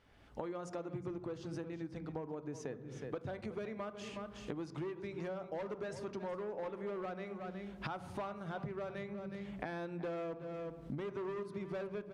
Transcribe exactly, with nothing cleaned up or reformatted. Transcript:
Or you ask other people the questions and then you think about what they said. But thank you very much. It was great being here. All the best for tomorrow. All of you are running. Have fun, happy running, and uh, may the roads be velvet.